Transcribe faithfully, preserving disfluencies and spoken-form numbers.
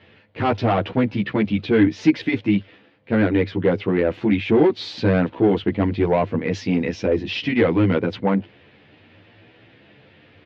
Qatar twenty twenty-two, six fifty. Coming up next, we'll go through our footy shorts. And, of course, we're coming to you live from S C N S A's Studio Lumo. That's one...